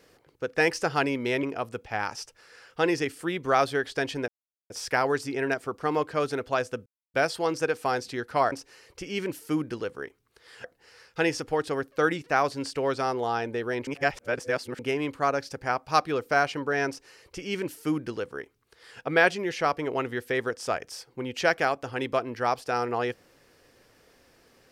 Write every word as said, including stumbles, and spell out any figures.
But thanks to Honey, Manning of the past. Honey is a free browser extension that scours the internet for promo codes and applies the best ones that it finds to your cards, to even food delivery. Honey supports over thirty thousand stores online. They range from gaming products to popular fashion brands to even food delivery. Imagine you're shopping at one of your favorite sites. When you check out, the Honey button drops down and all you